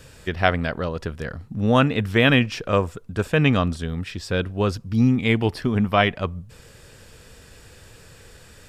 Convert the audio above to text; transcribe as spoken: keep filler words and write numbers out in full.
having that relative there. One advantage of defending on Zoom, she said, was being able to invite a